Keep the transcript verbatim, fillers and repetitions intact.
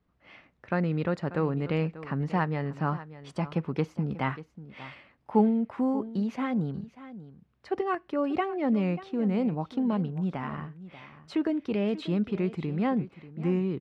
그런 의미로 저도 오늘을 감사하면서 시작해 보겠습니다. 공구이사 님, 초등학교 일 학년을 키우는 워킹맘입니다. 출근길에 지엠피를 들으면 늘